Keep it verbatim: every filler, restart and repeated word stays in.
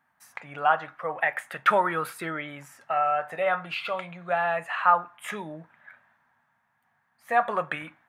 the Logic Pro X tutorial series. Uh, today I'm going to be showing you guys how to sample a beat